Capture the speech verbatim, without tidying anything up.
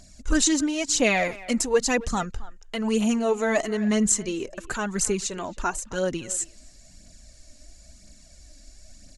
pushes me a chair into which I plump, and we hang over an immensity of conversational possibilities.